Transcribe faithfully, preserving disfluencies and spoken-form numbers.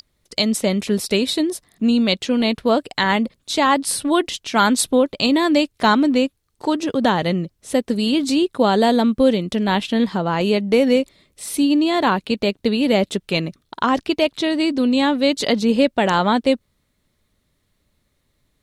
in Central Stations ਨੀ metro network and ਚੈਡਸਵੁੱਡ transport ਇਹਨਾਂ ਦੇ ਕੰਮ ਦੇ ਕੁਝ ਉਦਾਹਰਨ। ਸਤਵੀਰ ਜੀ ਕੁਆਲਾਲੰਪੁਰ ਇੰਟਰਨੈਸ਼ਨਲ ਹਵਾਈ ਅੱਡੇ ਦੇ ਸੀਨੀਅਰ ਆਰਕੀਟੈਕਟ ਵੀ ਰਹਿ ਚੁੱਕੇ ਨੇ। ਆਰਕੀਟੈਕਚਰ ਦੀ ਦੁਨੀਆ ਵਿੱਚ ਅਜਿਹੇ ਪੜਾਵਾਂ ਤੇ